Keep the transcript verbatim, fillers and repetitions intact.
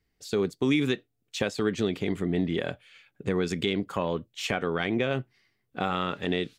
So it's believed that chess originally came from India. There was a game called Chaturanga, uh, and it